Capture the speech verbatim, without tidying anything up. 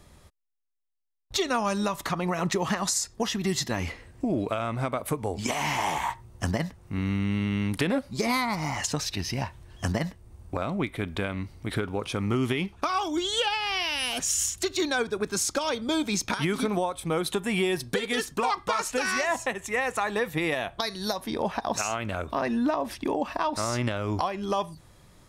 Do you know I love coming round your house? What should we do today? Ooh, um, how about football? Yeah. And then? Mm, dinner? Yeah, sausages, yeah. And then? Well, we could, um, we could watch a movie. Oh, yes! Did you know that with the Sky Movies pack... You, you can watch most of the year's biggest, biggest blockbusters? blockbusters! Yes, yes, I live here. I love your house. I know. I love your house. I know. I love...